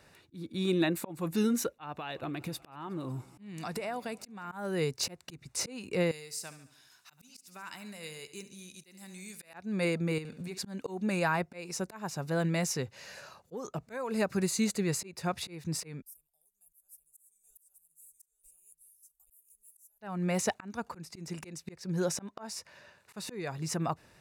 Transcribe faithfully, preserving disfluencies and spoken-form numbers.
i, i en eller anden form for vidensarbejde, man kan spare med. Mm, og det er jo rigtig meget uh, ChatGPT, uh, som har vist vejen uh, ind i, i den her nye verden med, med virksomheden OpenAI bag, så der har så været en masse rod og bøvl her på det sidste. Vi har set topchefen Sam. Der er jo en masse andre kunstig intelligensvirksomheder, som også forsøger ligesom at